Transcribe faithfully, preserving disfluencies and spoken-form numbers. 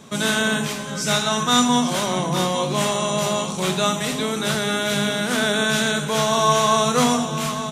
سلامم آقا خدا میدونه